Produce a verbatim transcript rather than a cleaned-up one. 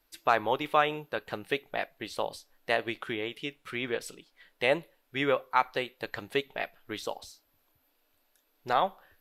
by modifying the config map resource that we created previously. Then we will update the config map resource. Now